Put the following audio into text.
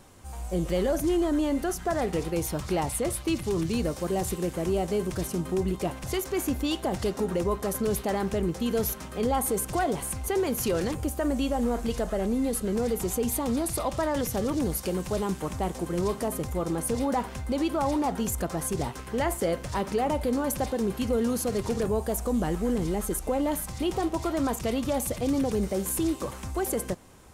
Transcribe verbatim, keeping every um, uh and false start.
Entre los lineamientos para el regreso a clases, difundido por la Secretaría de Educación Pública, se especifica que cubrebocas no estarán permitidos en las escuelas. Se menciona que esta medida no aplica para niños menores de seis años o para los alumnos que no puedan portar cubrebocas de forma segura debido a una discapacidad. La S E P aclara que no está permitido el uso de cubrebocas con válvula en las escuelas, ni tampoco de mascarillas N noventa y cinco, pues esta